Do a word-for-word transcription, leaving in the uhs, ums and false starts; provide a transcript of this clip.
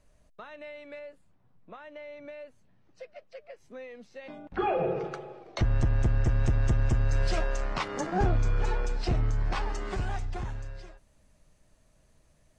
My name is, my name is Chicka Chicka Slim Shady. Go!